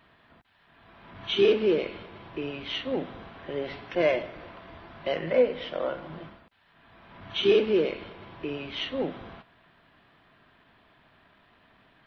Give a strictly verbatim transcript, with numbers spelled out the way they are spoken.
Civie Iisu Hriste eleison, Civie Iisu